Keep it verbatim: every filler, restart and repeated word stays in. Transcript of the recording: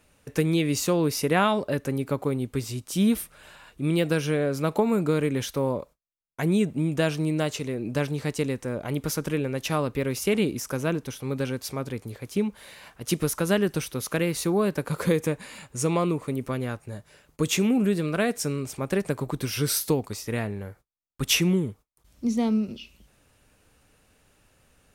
Это не веселый сериал, это никакой не позитив. И мне даже знакомые говорили, что они даже не начали, даже не хотели это... Они посмотрели начало первой серии и сказали то, что мы даже это смотреть не хотим. А типа сказали то, что, скорее всего, это какая-то замануха непонятная. Почему людям нравится смотреть на какую-то жестокость реальную? Почему? Не знаю...